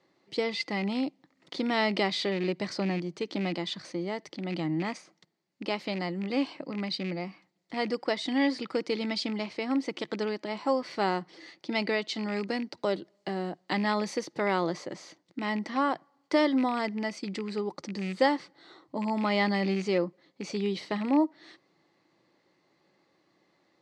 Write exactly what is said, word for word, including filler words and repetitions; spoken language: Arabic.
بياج تاني كيما قاعش لي بيرسوناليتي كيما قاع الشخصيات كيما قاع الناس قاع فينا المليح والماشي مليح. هادو questioners الكوتي اللي ماشي مليح فيهم سكي يقدروا يطيحوا ف كيما غريتشن روبن تقول uh, analysis paralysis معناتها تالمو هاد الناس يجوزوا وقت بزاف وهما ياناليزيو يسيو يفهموا